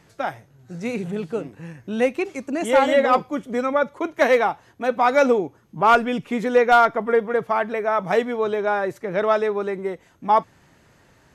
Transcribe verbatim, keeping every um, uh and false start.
है। जी बिल्कुल, लेकिन इतने सारे ये आप कुछ दिनों बाद खुद कहेगा मैं पागल हूँ, बाल बिल खींच लेगा, कपड़े पड़े फाड़ लेगा, भाई भी बोलेगा, इसके घर वाले बोलेंगे, माँ